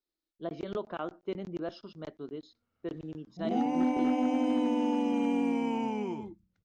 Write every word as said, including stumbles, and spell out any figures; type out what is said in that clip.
La gent local tenen diversos mètodes per minimitzar el risc elèctric.